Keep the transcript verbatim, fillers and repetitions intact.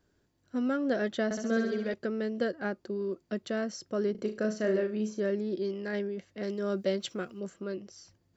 Among the adjustments it recommended are to adjust political salaries yearly in line with annual benchmark movements